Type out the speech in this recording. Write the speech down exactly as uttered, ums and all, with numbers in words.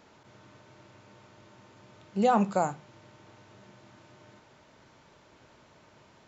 лямка